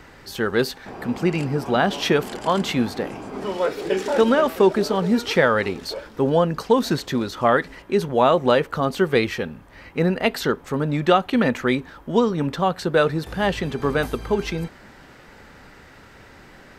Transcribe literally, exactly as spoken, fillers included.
service, completing his last shift on Tuesday. He'll now focus on his charities. The one closest to his heart is wildlife conservation. In an excerpt from a new documentary, William talks about his passion to prevent the poaching